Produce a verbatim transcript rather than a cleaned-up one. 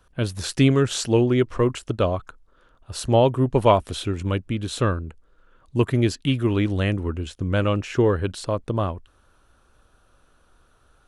As the steamer slowly approached the dock, a small group of officers might be discerned, looking as eagerly landward as the men on shore had sought them out.